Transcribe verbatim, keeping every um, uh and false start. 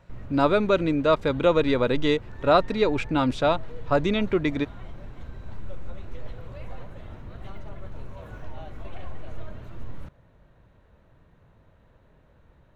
ನವೆಂಬರ್ನಿಂದ ಫೆಬ್ರವರಿಯವರೆಗೆ ರಾತ್ರಿಯ ಉಷ್ಣಾಂಶ ಹದಿನೆಂಟು ಡಿಗ್ರಿ